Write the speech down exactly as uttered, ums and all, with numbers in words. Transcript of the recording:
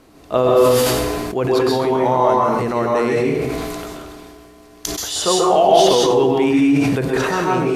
of what is going on in our day, so also will be the coming